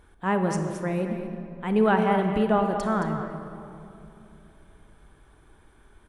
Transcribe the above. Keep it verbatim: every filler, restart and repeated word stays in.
I wasn't afraid. I knew I had him beat all the time.